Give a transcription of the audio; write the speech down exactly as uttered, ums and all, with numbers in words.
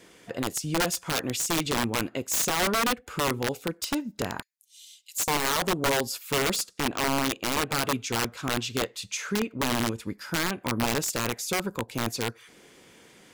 and its U S partner Seagen won accelerated approval for Tivdak. It's now the world's first and only antibody-drug conjugate to treat women with recurrent or metastatic cervical cancer